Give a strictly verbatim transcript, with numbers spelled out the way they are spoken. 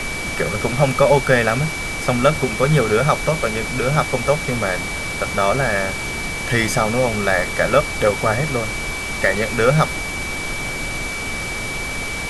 kiểu nó cũng không có ok lắm ấy. Xong lớp cũng có nhiều đứa học tốt và những đứa học không tốt, nhưng mà đợt đó là thi xong đúng không, là cả lớp đều qua hết luôn, cả những đứa học